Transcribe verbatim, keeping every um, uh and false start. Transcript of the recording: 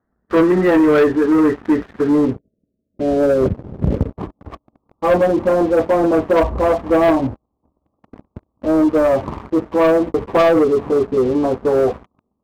for me anyways, it really speaks to me. Uh, how many times I find myself cast down and uh, disquieted with it in my soul.